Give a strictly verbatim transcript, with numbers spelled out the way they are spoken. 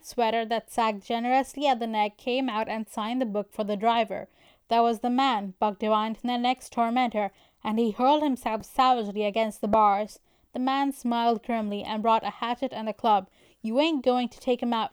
sweater that sagged generously at the neck came out and signed the book for the driver. That was the man, Buck divined, Nenek's tormentor, and he hurled himself savagely against the bars. The man smiled grimly and brought a hatchet and a club. "You ain't going to take him out